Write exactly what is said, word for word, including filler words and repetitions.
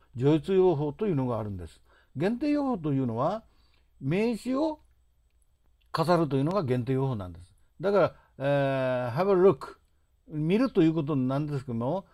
叙述用法というのがあるんです。限定用法というのは名詞を飾るというのが限定用法なんです。だから、えー、have a look 見るということなんですけども、